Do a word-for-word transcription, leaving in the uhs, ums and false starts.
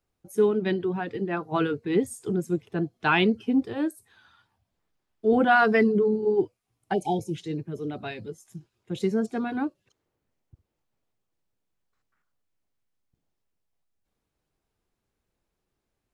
wenn du halt in der Rolle bist und es wirklich dann dein Kind ist, oder wenn du als außenstehende Person dabei bist. Verstehst du, was ich da meine?